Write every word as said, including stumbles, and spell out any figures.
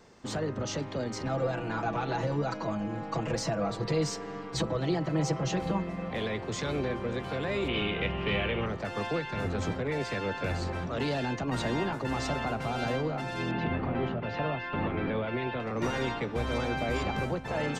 Usar el proyecto del senador Berna para pagar las deudas con, con reservas. ¿Ustedes se opondrían también a ese proyecto? En la discusión del proyecto de ley este, haremos nuestras propuestas, nuestras sugerencias, nuestras... ¿Podría adelantarnos alguna? ¿Cómo hacer para pagar la deuda si no es con el uso de reservas? Con el endeudamiento normal que puede tomar el país. La propuesta del